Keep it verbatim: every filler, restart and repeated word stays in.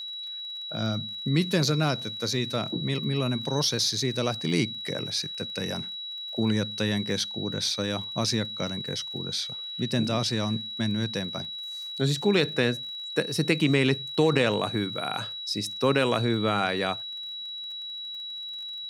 Ää, miten sä näet, että siitä, millainen prosessi siitä lähti liikkeelle sitten teidän kuljettajien keskuudessa ja asiakkaiden keskuudessa? Miten tämä asia on mennyt eteenpäin? No siis kuljettajat, se teki meille todella hyvää, siis todella hyvää ja